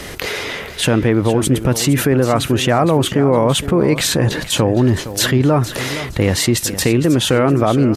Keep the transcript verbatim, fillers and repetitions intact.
Søren Pape Poulsens partifælle Rasmus Jarlov skriver også på X, at tårerne triller. Da jeg sidst talte med Søren, var min